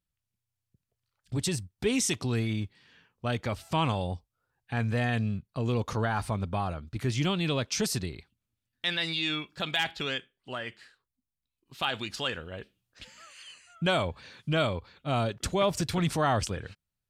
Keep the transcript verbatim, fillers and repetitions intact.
which is basically like a funnel and then a little carafe on the bottom because you don't need electricity. And then you come back to it like five weeks later, right? No, no, uh, twelve to twenty-four hours later.